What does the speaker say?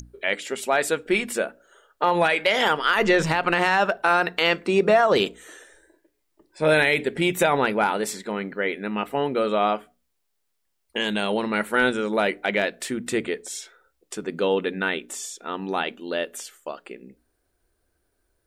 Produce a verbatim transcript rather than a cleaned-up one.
extra slice of pizza. I'm like, damn, I just happen to have an empty belly. So then I ate the pizza. I'm like, wow, this is going great. And then my phone goes off. And uh, one of my friends is like, I got two tickets to the Golden Knights. I'm like, let's fucking